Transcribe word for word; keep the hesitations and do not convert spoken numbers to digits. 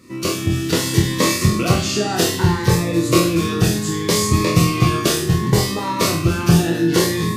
Bloodshot eyes willing to sleep, but my mind